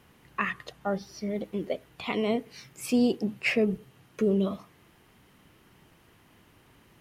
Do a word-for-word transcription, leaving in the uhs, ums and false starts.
acts are heard in the Tennessee Tribunal.